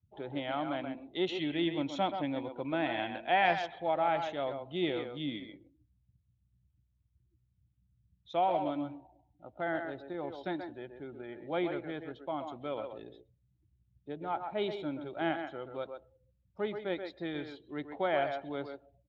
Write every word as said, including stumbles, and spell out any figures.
to him and issued even something of a command, "Ask what I shall give you." Solomon, apparently still sensitive to the weight of his responsibilities, did not hasten to answer, but prefixed his request with